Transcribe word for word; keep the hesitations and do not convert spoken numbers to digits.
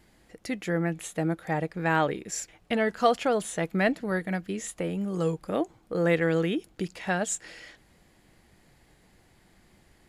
to Dermot's democratic values. In our cultural segment, we're going to be staying local, literally, because